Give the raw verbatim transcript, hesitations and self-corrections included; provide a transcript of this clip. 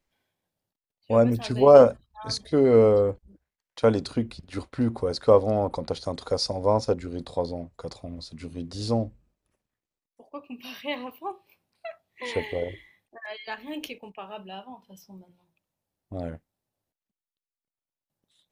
Tu vois, Ouais, mais ça tu va être vois, est-ce que euh, tu vois, les trucs qui durent plus, quoi? Est-ce qu'avant, quand t'achetais un truc à cent vingt ça durait trois ans, quatre ans, ça durait dix ans? pourquoi comparer à avant? Je sais pas. Il n'y a rien qui est comparable à avant, de toute façon, maintenant. Ouais.